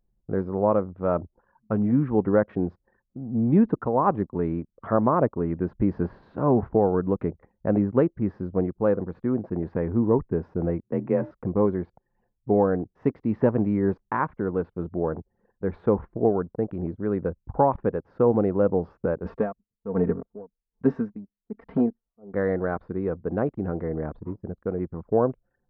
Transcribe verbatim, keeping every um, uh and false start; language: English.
There's a lot of uh, unusual directions. Musicologically, harmonically, this piece is so forward-looking. And these late pieces, when you play them for students and you say, who wrote this? And they, they guess composers born sixty, seventy years after Liszt was born. They're so forward-thinking. He's really the prophet at so many levels that establish so many different forms. This is the sixteenth Hungarian Rhapsody of the nineteen Hungarian Rhapsodies, and it's going to be performed